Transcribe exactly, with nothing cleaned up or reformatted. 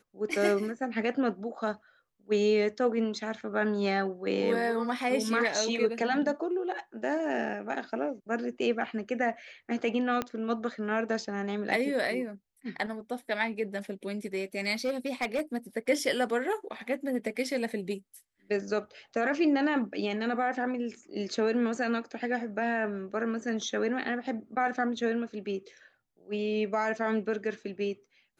وط مثلًا حاجات مطبوخة وطاجن مش عارفة بامية و و ورز ومحاشي بقى ومحشي وكده. والكلام ده كله لأ، ده بقى خلاص ضرّة إيه بقى، إحنا كده محتاجين نقعد في المطبخ النهارده عشان هنعمل أكل أيوه، كتير. أيوه. أنا متّفقة معاك جدًا في الpoint ديّة، يعني أنا شايفة في حاجات ما تتاكلش إلا برّه، وحاجات ما تتاكلش إلا في البيت. بالضبط. تعرفي إن أنا ب يعني أنا باعرف أعمل الس الشاورما مثلًا، أنا أكتر حاجة باحبها من برّه مثلًا الشاورما، أنا باحب باعرف أعمل شاورما في البيت، وباعرف أعمل برجر في البيت،